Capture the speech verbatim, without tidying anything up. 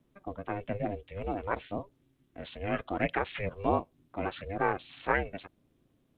concretamente el día veintiuno de marzo, el señor Erkoreka firmó con la señora Sainz de